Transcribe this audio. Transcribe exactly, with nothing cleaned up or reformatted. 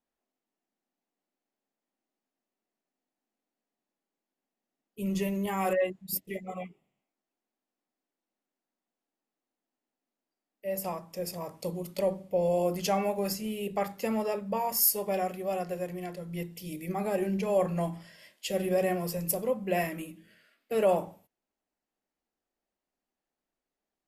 Ingegnare, industriale. Esatto, esatto. Purtroppo, diciamo così, partiamo dal basso per arrivare a determinati obiettivi. Magari un giorno ci arriveremo senza problemi, però